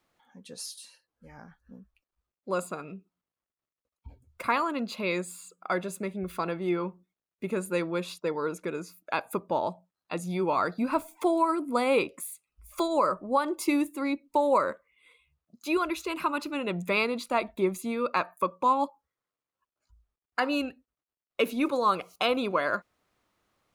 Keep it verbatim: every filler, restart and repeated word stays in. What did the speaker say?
I just, yeah. Listen, Kylan and Chase are just making fun of you because they wish they were as good as at football as you are. You have four legs. Four. One, two, three, four. Do you understand how much of an advantage that gives you at football? I mean, if you belong anywhere,